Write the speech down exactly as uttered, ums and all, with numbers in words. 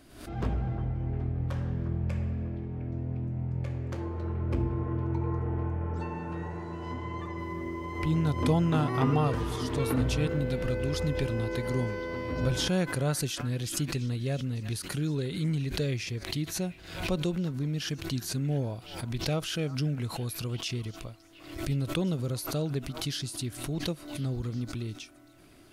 Пинна тонна амарус, что означает недобродушный пернатый гром. Большая красочная растительноядная бескрылая и нелетающая птица, подобно вымершей птице Моа, обитавшая в джунглях острова Черепа. Пинна тонна вырастал до пяти-шести футов на уровне плеч.